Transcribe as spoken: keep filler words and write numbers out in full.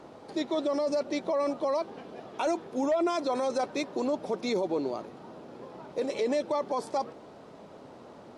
জাতিকো জনজাতিকৰণ কৰক আৰু পুৰণা জনজাতি কোনো ক্ষতি হ'ব নোৱাৰে। এনেকুৱা প্ৰস্তাৱ